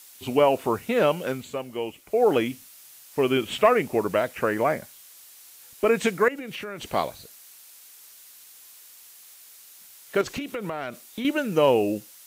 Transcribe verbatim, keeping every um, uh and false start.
well for him and some goes poorly for the starting quarterback, Trey Lance. But it's a great insurance policy. Because keep in mind, even though